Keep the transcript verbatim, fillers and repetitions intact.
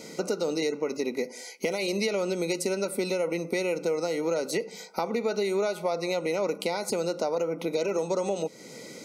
அழுத்தத்தை வந்து ஏற்படுத்தியிருக்கு. ஏன்னா இந்தியாவில் வந்து மிகச்சிறந்த ஃபீல்டர் அப்படின்னு பேர் எடுத்தவர் தான் யுவராஜ். அப்படி பார்த்தா யுவராஜ் பார்த்தீங்க அப்படின்னா ஒரு கேட்சை வந்து தவற விட்டுருக்காரு. ரொம்ப ரொம்ப